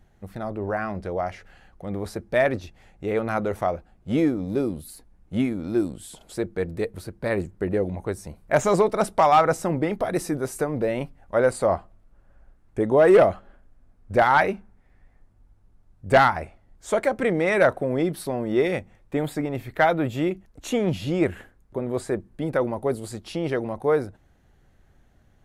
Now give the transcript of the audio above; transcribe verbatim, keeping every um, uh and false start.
no final do round, eu acho, quando você perde, e aí o narrador fala, you lose, you lose, você, perde, você perde, perdeu alguma coisa assim. Essas outras palavras são bem parecidas também, olha só, pegou aí, ó, die, die. Só que a primeira, com Y e E, tem um significado de tingir. Quando você pinta alguma coisa, você tinge alguma coisa,